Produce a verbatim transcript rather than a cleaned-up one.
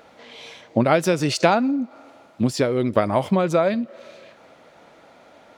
Und als er sich dann, muss ja irgendwann auch mal sein,